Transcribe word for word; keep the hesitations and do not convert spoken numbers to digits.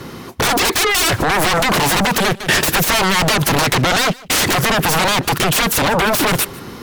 Мы вдруг разработали специальный адаптер для кабелей, который позволяет подключаться в любой сорт.